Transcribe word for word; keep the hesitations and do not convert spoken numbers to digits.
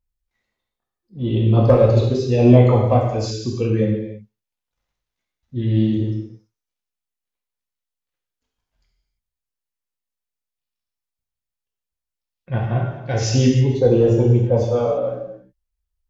y en un aparato especial la compactas súper bien. Y ajá, así me gustaría hacer mi casa